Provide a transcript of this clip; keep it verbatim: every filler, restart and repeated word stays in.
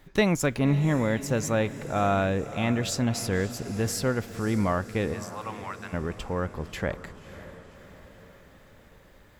things like in here where it says like uh, Anderson asserts this sort of free market is little more than a rhetorical trick.